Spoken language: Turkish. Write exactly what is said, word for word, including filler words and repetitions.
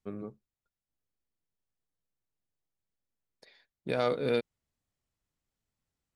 Hı. Ya